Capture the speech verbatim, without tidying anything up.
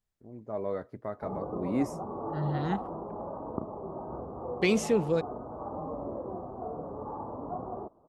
Vamos dar logo aqui para acabar com isso. Uhum. Pensilvânia.